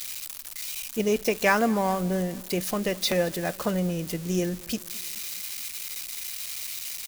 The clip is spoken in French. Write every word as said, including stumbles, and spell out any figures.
Il est également l'un des fondateurs de la colonie de l'île Pitt.